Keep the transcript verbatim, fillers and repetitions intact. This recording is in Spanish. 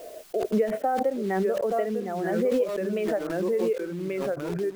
ya estaba terminando o terminaba una serie, me sacó una serie, me sacó una serie.